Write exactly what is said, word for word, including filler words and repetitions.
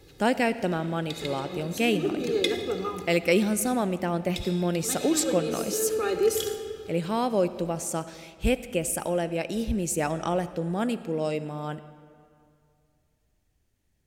tai käyttämään manipulaation keinoja. Eli ihan sama, mitä on tehty monissa uskonnoissa. Eli haavoittuvassa hetkessä olevia ihmisiä on alettu manipuloimaan